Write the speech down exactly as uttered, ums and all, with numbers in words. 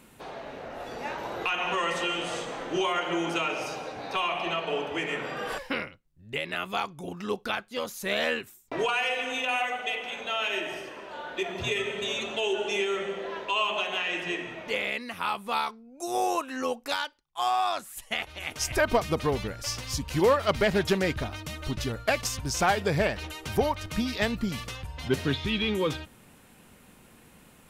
And persons who are losers talking about winning. Then have a good look at yourself. While we are making noise, the P N P out there organizing. Then have a good look at us. Step up the progress. Secure a better Jamaica. Put your X beside the head. Vote P N P. The proceeding was